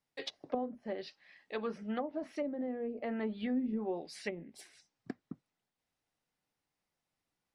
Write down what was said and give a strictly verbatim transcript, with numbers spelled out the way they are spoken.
Sponsored, it was not a seminary in the usual sense.